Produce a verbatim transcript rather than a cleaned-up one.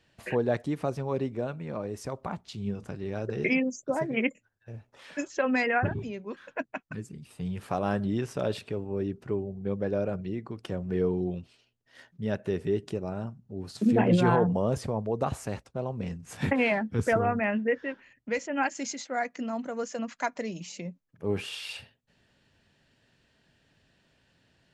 folha aqui, fazer um origami, ó. Esse é o patinho, tá ligado? Aí, Isso você- aí, é. seu melhor amigo. Mas enfim, falar nisso, acho que eu vou ir pro meu melhor amigo, que é o meu minha T V, que lá os Vai filmes de lá. romance, o amor dá certo, pelo menos. É, Eu pelo sou, menos. Vê se, vê se não assiste Shrek não, pra você não ficar triste. oxe,